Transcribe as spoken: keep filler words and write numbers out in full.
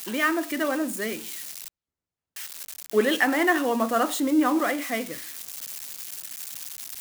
ليه عمل كده ولا ازاي؟ وللامانه هو ما طلبش مني عمره اي حاجه.